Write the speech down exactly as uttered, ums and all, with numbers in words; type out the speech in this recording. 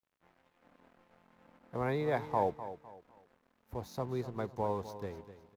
And when I needed help, for some reason my brother stayed.